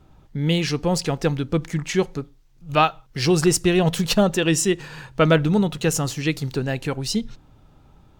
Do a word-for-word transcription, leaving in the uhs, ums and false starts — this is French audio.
mais je pense qu'en termes de pop culture, peut, va, j'ose l'espérer en tout cas, intéresser pas mal de monde. En tout cas, c'est un sujet qui me tenait à cœur aussi.